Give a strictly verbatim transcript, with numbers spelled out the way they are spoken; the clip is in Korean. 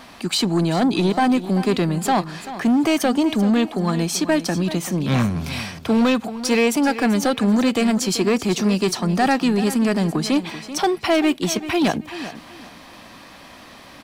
육십오 년 일반에 공개되면서 근대적인 동물공헌의 시발점이 됐습니다. 음. 동물 복지를 생각하면서 동물에 대한 지식을 대중에게 전달하기 위해 생겨난 곳이 천팔백이십팔 년